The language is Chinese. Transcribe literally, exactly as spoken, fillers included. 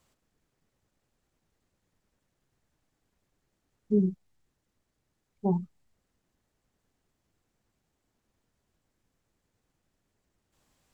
嗯，哇，